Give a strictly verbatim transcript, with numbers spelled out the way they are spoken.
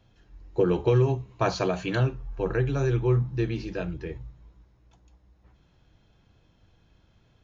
Colo-Colo pasa a la final por regla del gol de visitante.